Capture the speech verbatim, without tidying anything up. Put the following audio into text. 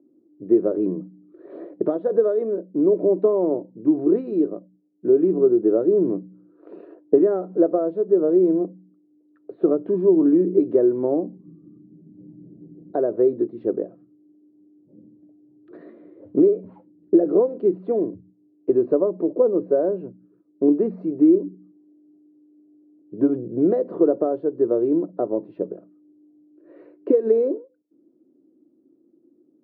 Devarim. Et Parashat Devarim, non content d'ouvrir le livre de Devarim, eh bien, la Parashat Devarim sera toujours lue également à la veille de Tisha B'Av. Mais la grande question est de savoir pourquoi nos sages ont décidé de mettre la Parashat Devarim avant Tisha B'Av. Quelle est